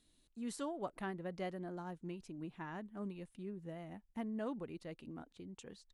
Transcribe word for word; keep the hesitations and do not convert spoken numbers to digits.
You saw what kind of a dead and alive meeting we had, only a few there, and nobody taking much interest.